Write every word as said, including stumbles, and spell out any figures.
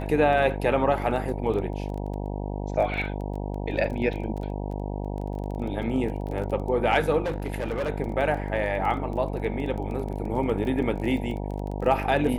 كده الكلام رايح على ناحية مودريتش. صح، الامير لوكا. الامير. طب كده عايز اقول لك خلي بالك امبارح عمل لقطة جميلة بمناسبة ان هو مدريدي مدريدي راح قال في